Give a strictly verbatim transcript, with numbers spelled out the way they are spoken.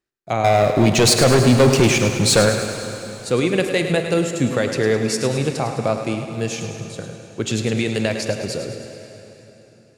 Uh, we just covered the vocational concern. So even if they've met those two criteria, we still need to talk about the missional concern, which is going to be in the next episode.